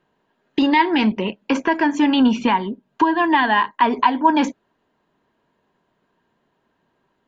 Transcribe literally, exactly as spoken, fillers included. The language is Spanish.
Finalmente, esta canción inicial fue donada al álbum Spectacular!